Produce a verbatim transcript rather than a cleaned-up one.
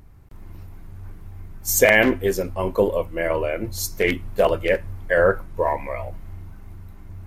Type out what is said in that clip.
Sam is an uncle of Maryland State Delegate Eric Bromwell.